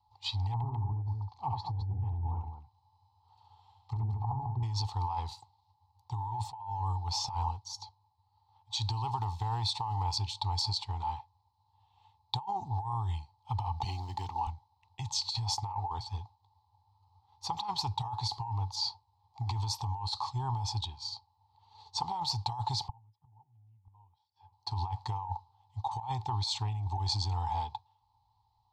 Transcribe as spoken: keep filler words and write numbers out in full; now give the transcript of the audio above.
She never risked upsetting anyone. But in the final days of her life, the rule follower was silenced. And she delivered a very strong message to my sister and I. Don't worry about being the good one. It's just not worth it. Sometimes the darkest moments can give us the most clear messages. Sometimes the darkest moments are what we need most to let go and quiet the restraining voices in our head.